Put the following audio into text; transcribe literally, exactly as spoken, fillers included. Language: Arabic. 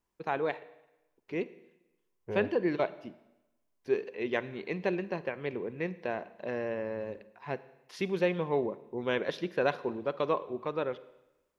على الواحد. اوكي. فانت اوكي. دلوقتي ت- يعني انت اللي انت هتعمله ان انت آه، هتسيبه زي ما هو وما يبقاش ليك تدخل، وده قضاء وقدر